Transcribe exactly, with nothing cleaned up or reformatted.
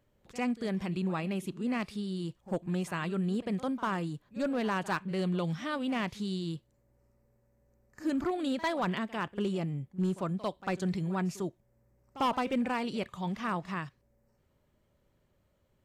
แจ้งเตือนแผ่นดินไหวในสิบวินาทีหกเมษายนนี้เป็นต้นไปย่นเวลาจากเดิมลงห้าวินาทีคืนพรุ่งนี้ไต้หวันอากาศเปลี่ยนมีฝนตกไปจนถึงวันศุกร์ต่อไปเป็นรายละเอียดของข่าวค่ะ